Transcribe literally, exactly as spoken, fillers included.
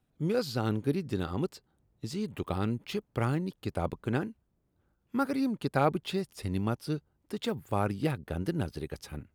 مےٚ ٲس زانٛکٲری دنہٕ آمٕژ ز یہ دکان چھ پرٛانہ کتابہٕ کٕنان مگر یم کتابہٕ چھےٚ ژھیٚنمژ تہٕ چھےٚ واریاہ گندٕ نظرِ گژھان۔